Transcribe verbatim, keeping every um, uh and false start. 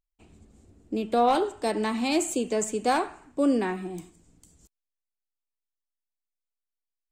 निटॉल करना है, सीधा सीधा बुनना है।